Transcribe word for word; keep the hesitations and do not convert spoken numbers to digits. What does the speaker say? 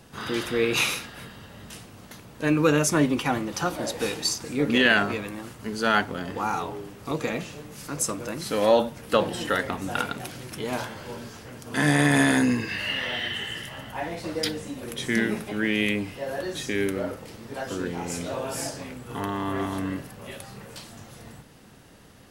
three three. And well, that's not even counting the toughness boost that you're getting, yeah, giving him. Exactly. Wow. Okay. That's something. So I'll double strike on that. Yeah. And two, three, two, three. Um